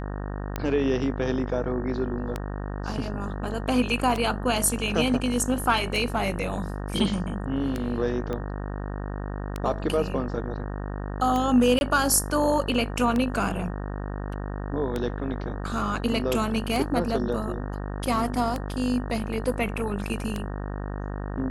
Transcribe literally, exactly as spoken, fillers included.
अरे यही पहली कार होगी जो लूंगा। अरे वाह, मतलब पहली कार ही आपको ऐसी लेनी है कि जिसमें फायदे ही फायदे हो। हम्म, वही तो। आपके पास ओके। कौन सा कार है? अ, मेरे पास तो इलेक्ट्रॉनिक कार है। वो इलेक्ट्रॉनिक है? हाँ, मतलब इलेक्ट्रॉनिक है, कितना चल मतलब जाती है? अ, क्या हम्म। था कि पहले तो पेट्रोल की थी।